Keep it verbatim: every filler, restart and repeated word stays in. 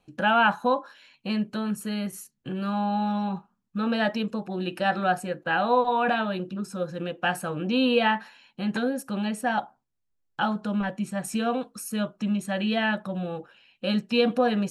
trabajo, entonces no, no me da tiempo publicarlo a cierta hora o incluso se me pasa un día. Entonces con esa automatización se optimizaría como el tiempo de mis